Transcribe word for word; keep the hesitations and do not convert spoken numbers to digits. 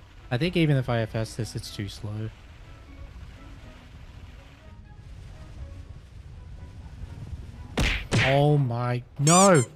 I think even if I F S this, it's too slow. Oh my... No!